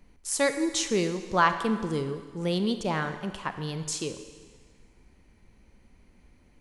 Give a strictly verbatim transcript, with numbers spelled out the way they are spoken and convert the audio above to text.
Certain true, black and blue, lay me down and kept me in two.